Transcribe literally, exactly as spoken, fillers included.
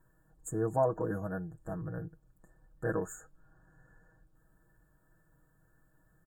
Se ei ole valkoihoinen tämmöinen perus